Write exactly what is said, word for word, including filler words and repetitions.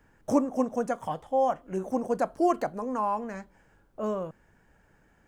คุณคุณควรจะขอโทษหรือคุณควรจะพูดกับน้องๆนะเออ